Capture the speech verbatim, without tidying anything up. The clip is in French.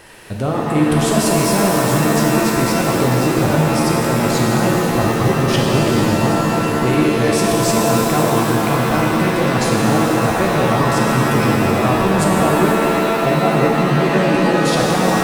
Dans, et tout ça s'insère dans une activité spéciale organisée par Amnesty International, par le groupe de Sherbrooke et Vermont. Et euh, c'est aussi dans le cadre d'une campagne internationale qu'on appelle la danse et toujours là. Pour nous en parler, on a avec nous Mégane Chacun.